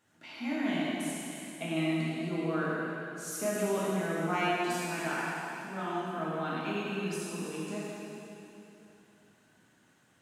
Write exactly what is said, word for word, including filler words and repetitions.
parents and your schedule and your life just kind of got thrown for a one eighty, was totally different.